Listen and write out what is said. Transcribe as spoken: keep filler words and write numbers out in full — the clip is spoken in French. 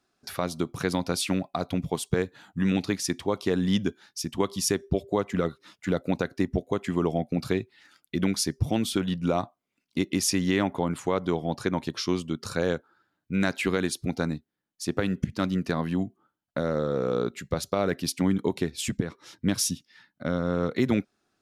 phase de présentation à ton prospect, lui montrer que c'est toi qui as le lead, c'est toi qui sais pourquoi tu l'as, tu l'as contacté, pourquoi tu veux le rencontrer. Et donc, c'est prendre ce lead-là et essayer, encore une fois, de rentrer dans quelque chose de très naturel et spontané. C'est pas une putain d'interview. Euh, tu passes pas à la question une. Ok, super, merci. Euh, et donc,